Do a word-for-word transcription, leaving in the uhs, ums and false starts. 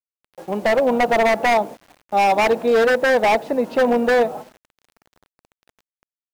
ఉంటారు. ఉన్న తర్వాత వారికి ఏదైతే వ్యాక్సిన్ ఇచ్చే ముందే